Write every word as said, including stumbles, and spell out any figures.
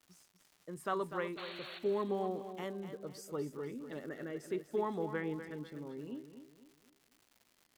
and celebrate the formal end of slavery, and, and, and I say formal very intentionally,